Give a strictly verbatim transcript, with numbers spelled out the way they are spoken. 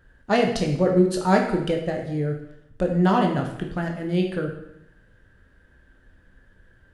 I obtained what roots I could get that year, but not enough to plant an acre.